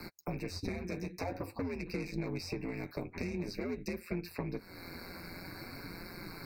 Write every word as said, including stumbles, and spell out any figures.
understand that the type of communication that we see during a campaign is very different from the